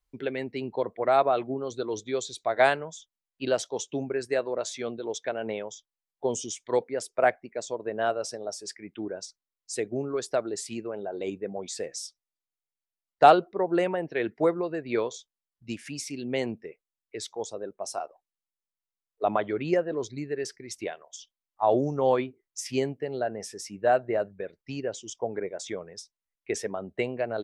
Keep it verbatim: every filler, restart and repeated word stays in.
simplemente incorporaba algunos de los dioses paganos y las costumbres de adoración de los cananeos con sus propias prácticas ordenadas en las Escrituras, según lo establecido en la ley de Moisés. Tal problema entre el pueblo de Dios difícilmente es cosa del pasado. La mayoría de los líderes cristianos aún hoy sienten la necesidad de advertir a sus congregaciones que se mantengan al